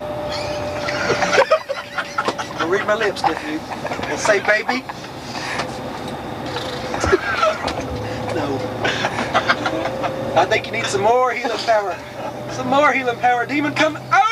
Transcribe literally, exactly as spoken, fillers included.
Read my lips, didn't you? And say baby? No. I think you need some more healing power. Some more healing power. Demon, come out!